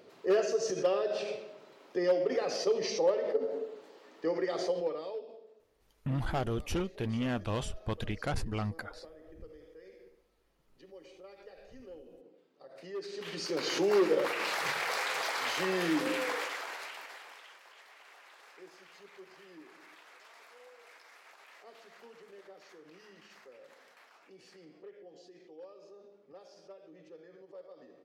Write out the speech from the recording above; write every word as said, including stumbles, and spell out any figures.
essa cidade tem a obligación histórica, tiene obligación moral. Un jarocho tenía dos potricas blancas. De mostrar que aqui não, aqui esse tipo de censura, de esse tipo de atitude negacionista, enfim, preconceituosa, na cidade do Rio de Janeiro não vai valer.